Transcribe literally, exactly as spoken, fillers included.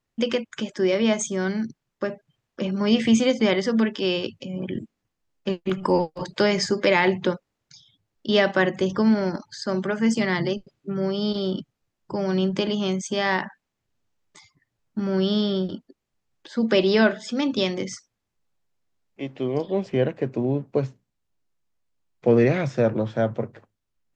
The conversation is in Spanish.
de que, que estudie aviación, pues es muy difícil estudiar eso porque el, el costo es súper alto. Y aparte es como son profesionales muy, con una inteligencia muy superior, ¿sí me entiendes? Y tú no consideras que tú, pues, podrías hacerlo, o sea, porque